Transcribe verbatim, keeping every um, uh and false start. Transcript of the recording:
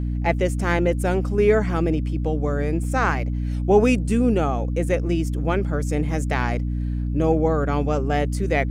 At this time, it's unclear how many people were inside. What we do know is at least one person has died. No word on what led to that